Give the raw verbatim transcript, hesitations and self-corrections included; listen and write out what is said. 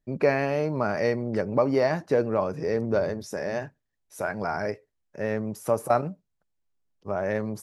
những cái mà em nhận báo giá hết trơn rồi thì em về em sẽ soạn lại, em so sánh và em